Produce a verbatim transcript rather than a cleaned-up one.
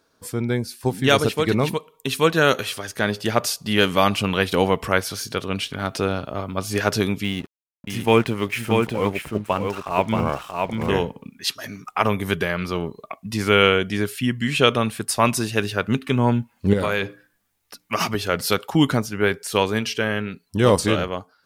für ein Dings. Fuffi, ja, aber ich wollte, ich, ich wollte ja, ich weiß gar nicht, die hat, die waren schon recht overpriced, was sie da drin stehen hatte. Ähm, also sie hatte irgendwie, sie wollte wirklich wollte Euro pro Band haben. haben. So, ich meine, I don't give a damn. So diese diese vier Bücher dann für zwanzig hätte ich halt mitgenommen, ja. weil habe ich halt. Das ist halt cool, kannst du dir zu Hause hinstellen. Ja, auf jeden Fall.